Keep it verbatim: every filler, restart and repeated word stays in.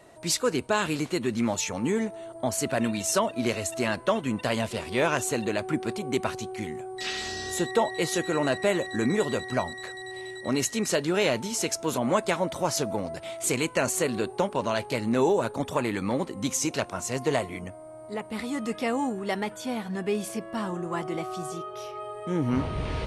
puisqu'au départ, il était de dimension nulle, en s'épanouissant, il est resté un temps d'une taille inférieure à celle de la plus petite des particules. Ce temps est ce que l'on appelle le mur de Planck. On estime sa durée à dix exposant moins quarante-trois secondes. C'est l'étincelle de temps pendant laquelle Noho a contrôlé le monde, dixit la princesse de la Lune. La période de chaos où la matière n'obéissait pas aux lois de la physique. Mmh.